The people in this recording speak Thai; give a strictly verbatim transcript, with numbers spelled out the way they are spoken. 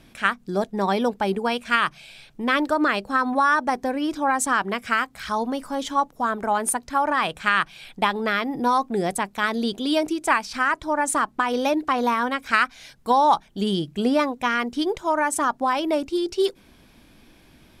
คะลดน้อยลงไปด้วยค่ะนั่นก็หมายความว่าแบตเตอรี่โทรศัพท์นะคะเขาไม่ค่อยชอบความร้อนสักเท่าไหร่ค่ะดังนั้นนอกเหนือจากการหลีกเลี่ยงที่จะชาร์จโทรศัพท์ไปเล่นไปแล้วนะคะก็หลีกเลี่ยงการทิ้งโทรศัพท์ไว้ในที่ที่